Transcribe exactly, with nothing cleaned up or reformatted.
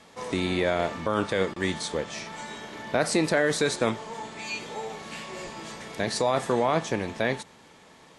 the uh, burnt out reed switch. That's the entire system. Thanks a lot for watching, and thanks